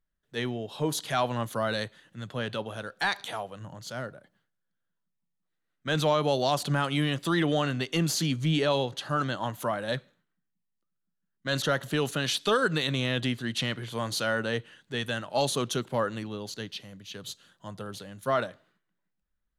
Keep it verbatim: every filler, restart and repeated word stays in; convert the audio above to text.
They will host Calvin on Friday and then play a doubleheader at Calvin on Saturday. Men's volleyball lost to Mount Union three to one in the M C V L tournament on Friday. Men's track and field finished third in the Indiana D three Championships on Saturday. They then also took part in the Little State Championships on Thursday and Friday.